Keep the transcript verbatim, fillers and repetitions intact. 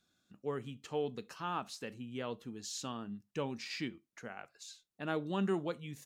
Or he told the cops that he yelled to his son, "Don't shoot, Travis." And I wonder what you